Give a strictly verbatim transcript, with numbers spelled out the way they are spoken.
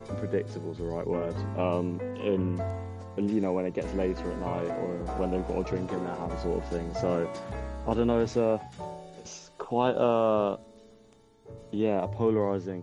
Unpredictable is the right word. Um, in, you know, when it gets later at night or when they've got a drink in their hand, sort of thing. So, I don't know, it's a, it's quite a, yeah, a polarizing